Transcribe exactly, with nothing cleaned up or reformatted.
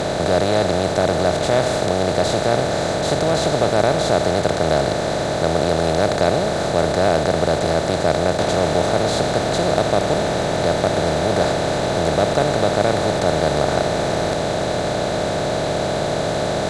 Bulgaria Dimitar Glavchev mengindikasikan situasi kebakaran saat ini terkendali. Namun ia mengingatkan warga agar berhati-hati karena kecerobohan sekecil apapun dapat dengan mudah menyebabkan kebakaran hutan dan lahan.